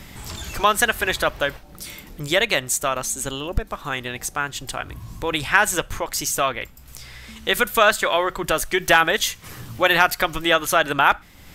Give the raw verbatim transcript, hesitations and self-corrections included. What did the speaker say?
Command Center finished up though. And yet again, Stardust is a little bit behind in expansion timing. But what he has is a proxy Stargate. If at first your Oracle does good damage, when it had to come from the other side of the map,